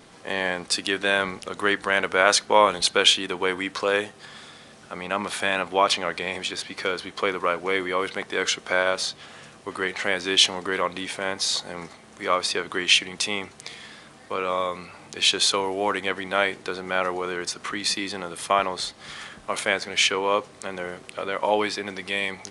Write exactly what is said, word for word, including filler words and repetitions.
and to give them a great brand of basketball, and especially the way we play. I mean, I'm a fan of watching our games just because we play the right way. We always make the extra pass. We're great in transition. We're great on defense, and we obviously have a great shooting team. But um, it's just so rewarding every night. It doesn't matter whether it's the preseason or the finals. Our fans are going to show up, and they're they're always into the game.